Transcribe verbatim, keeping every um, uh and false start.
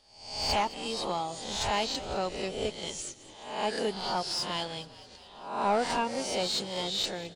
tapped these walls and tried to probe their thickness. I couldn't help smiling. Our conversation then turned